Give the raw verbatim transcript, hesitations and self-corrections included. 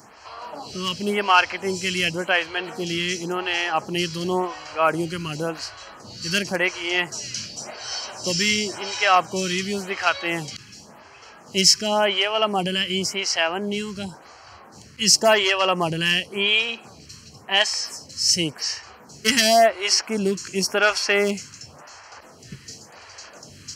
तो अपनी ये मार्केटिंग के लिए, एडवर्टाइजमेंट के लिए इन्होंने अपने ये दोनों गाड़ियों के मॉडल्स इधर खड़े किए हैं। तो भी इनके आपको रिव्यूज़ दिखाते हैं। इसका ये वाला मॉडल है ई सी सेवन न्यू का, इसका ये वाला मॉडल है ई एस सिक्स। ये है इसकी लुक इस तरफ से।